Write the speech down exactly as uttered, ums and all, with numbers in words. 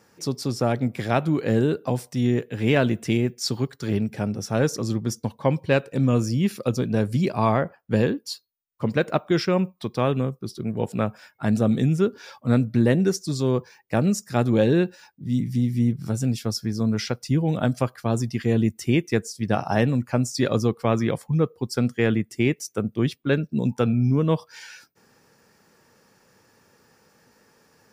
sozusagen graduell auf die Realität zurückdrehen kann. Das heißt, also du bist noch komplett immersiv, also in der V R-Welt, komplett abgeschirmt, total, ne, bist irgendwo auf einer einsamen Insel und dann blendest du so ganz graduell, wie, wie, wie, weiß ich nicht was, wie so eine Schattierung einfach quasi die Realität jetzt wieder ein und kannst die also quasi auf hundert Prozent Realität dann durchblenden und dann nur noch